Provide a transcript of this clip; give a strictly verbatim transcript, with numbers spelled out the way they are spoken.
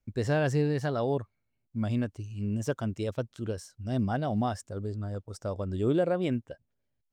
empezar a hacer esa labor, imagínate, en esa cantidad de facturas, una semana o más, tal vez me había costado. Cuando yo vi la herramienta,